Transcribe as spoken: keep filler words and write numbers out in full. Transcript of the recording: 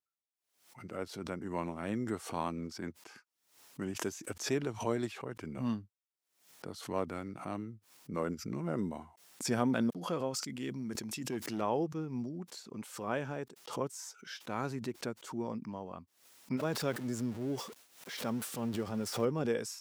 Und als wir dann über den Rhein gefahren sind, wenn ich das erzähle, heule ich heute noch. Mhm. Das war dann am neunten November. Sie haben ein Buch herausgegeben mit dem Titel Glaube, Mut und Freiheit trotz Stasi-Diktatur und Mauer. Ein Beitrag in diesem Buch stammt von Johannes Hollmer, der ist